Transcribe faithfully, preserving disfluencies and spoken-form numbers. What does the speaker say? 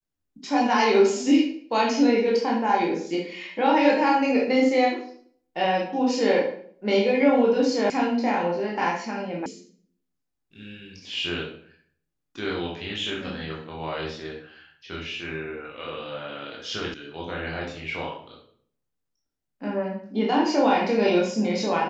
穿搭游戏，完成了一个穿搭游戏。然后还有他那个那些呃故事，每一个任务都是枪战，我觉得打枪也蛮。嗯，是。对，我平时可能对。也会玩一些，就是呃射击，我感觉还挺爽的。嗯，你当时玩这个游戏，你是玩？